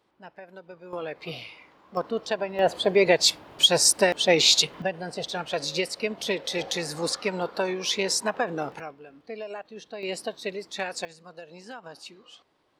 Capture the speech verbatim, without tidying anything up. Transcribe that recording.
Na pewno by było lepiej, bo tu trzeba nieraz przebiegać przez te przejście. Będąc jeszcze na przykład z dzieckiem czy, czy, czy z wózkiem, no to już jest na pewno problem. Tyle lat już to jest, to czyli trzeba coś zmodernizować już.